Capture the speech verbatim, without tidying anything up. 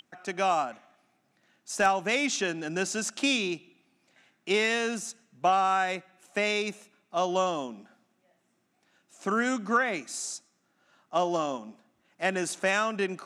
to God. Salvation, and this is key, is by faith alone, through grace alone, and is found in